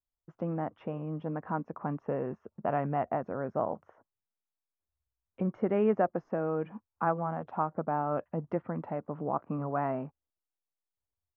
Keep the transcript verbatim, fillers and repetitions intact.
resisting that change and the consequences that I met as a result. In today's episode, I want to talk about a different type of walking away.